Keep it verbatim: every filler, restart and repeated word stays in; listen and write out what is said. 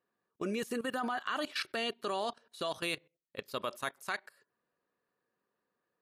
Und wir sind wieder mal arg spät dran, sag ich, jetzt aber zack, zack.